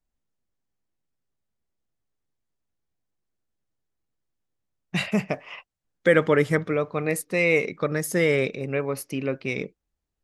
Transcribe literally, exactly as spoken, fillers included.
Pero, por ejemplo, con este, con ese eh, nuevo estilo que